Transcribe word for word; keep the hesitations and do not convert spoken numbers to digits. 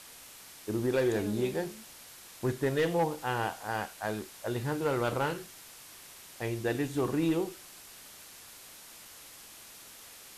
Erubiela Villegas, pues tenemos a, a, a Alejandro Albarrán, a Indalecio Ríos,